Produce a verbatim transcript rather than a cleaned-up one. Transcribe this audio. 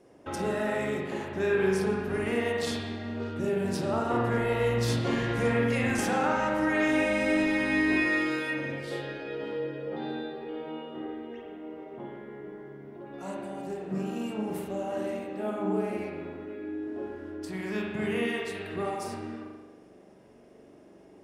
Today, there is a bridge, there is a bridge, there is a bridge. I know that we will find our way to the bridge across